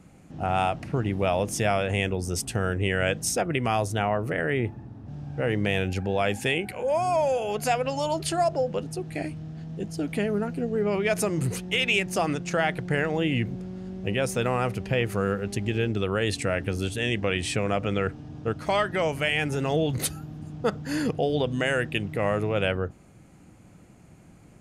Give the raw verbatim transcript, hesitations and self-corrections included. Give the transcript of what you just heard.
uh, pretty well. Let's see how it handles this turn here at seventy miles an hour. Very, very manageable, I think. Oh, it's having a little trouble, but it's okay. It's okay. We're not going to worry about it. We got some idiots on the track, apparently. I guess they don't have to pay for to get into the racetrack because there's anybody showing up in their, their cargo vans and old, old American cars, whatever.